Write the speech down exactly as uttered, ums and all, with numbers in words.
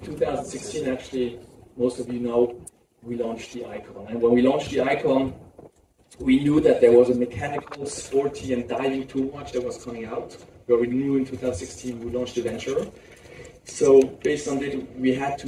two thousand sixteen, actually, most of you know, we launched the Icon. And when we launched the Icon, we knew that there was a mechanical, sporty, and diving tool watch that was coming out. Where we knew in two thousand sixteen we launched the Venturer. So based on it, we had to